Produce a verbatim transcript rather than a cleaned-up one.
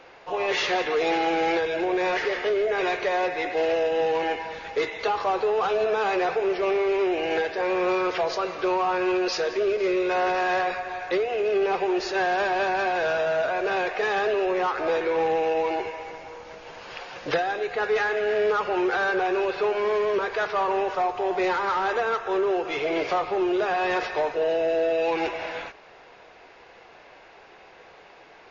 يشهد إن المنافقين لكاذبون اتخذوا أيمانهم جنة فصدوا عن سبيل الله إنهم ساء ما كانوا يعملون ذلك بأنهم آمنوا ثم كفروا فطبع على قلوبهم فهم لا يفقهون